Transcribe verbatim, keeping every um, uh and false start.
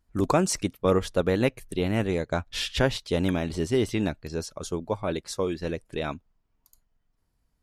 Luganskit varustab elektrienergiaga Ščastja nimelises eeslinnakeses asuv kohalik soojuselektrijaam.